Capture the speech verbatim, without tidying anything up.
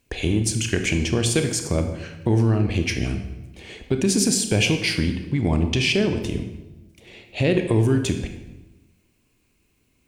paid subscription to our Civics Club over on Patreon. But this is a special treat we wanted to share with you. Head over to